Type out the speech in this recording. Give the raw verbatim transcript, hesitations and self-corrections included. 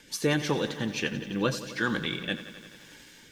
substantial attention in West Germany and